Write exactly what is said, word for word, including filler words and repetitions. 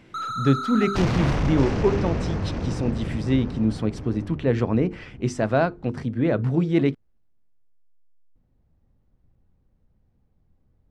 de tous les contenus vidéo authentiques qui sont diffusés et qui nous sont exposés toute la journée, et ça va contribuer à brouiller les